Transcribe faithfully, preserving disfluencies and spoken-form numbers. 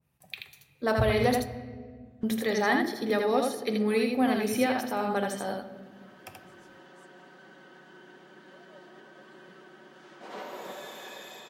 La parella es uns tres anys i llavors ell morí quan Alícia estava embarassada.